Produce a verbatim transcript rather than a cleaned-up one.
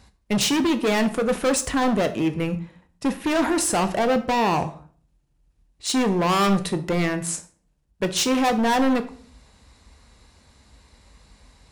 and she began for the first time that evening to feel herself at a ball. She longed to dance, but she had not an